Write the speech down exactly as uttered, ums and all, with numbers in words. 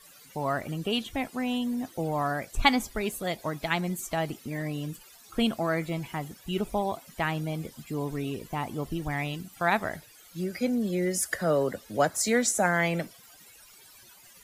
for an engagement ring or tennis bracelet or diamond stud earrings, Clean Origin has beautiful diamond jewelry that you'll be wearing forever. You can use code What's Your Sign